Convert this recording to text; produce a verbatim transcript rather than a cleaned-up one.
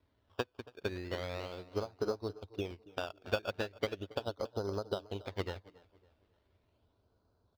ال- جراحة الوجه والتقويم، فده الأساس، ده اللي بيفتح لك أصلا المادة عشان تاخدها.